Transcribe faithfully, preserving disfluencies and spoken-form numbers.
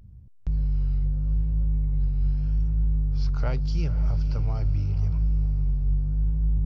С каким автомобилем?